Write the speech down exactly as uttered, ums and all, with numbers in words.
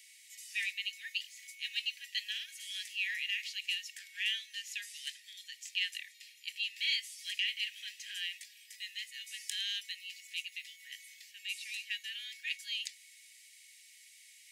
very many Orbeez. And when you put the nozzle on here, it actually goes around the circle and holds it together. If you miss, like I did one time, then this opens up and you just make a big old mess. So make sure you have that on correctly.